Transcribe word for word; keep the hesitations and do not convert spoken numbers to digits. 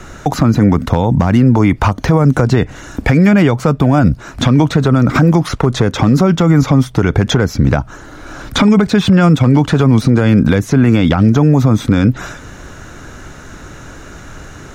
선생부터 마린보이 박태환까지 백 년의 역사 동안 전국체전은 한국 스포츠의 전설적인 선수들을 배출했습니다. 천구백칠십 년 전국체전 우승자인 레슬링의 양정모 선수는